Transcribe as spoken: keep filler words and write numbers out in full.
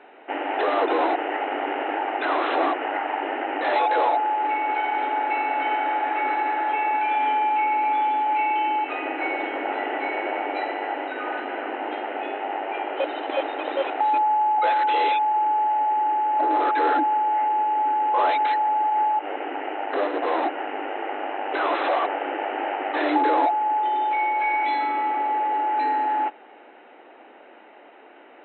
Bravo, Alpha, Tango. Whiskey, Order, Mike, Bravo, Alpha, Tango.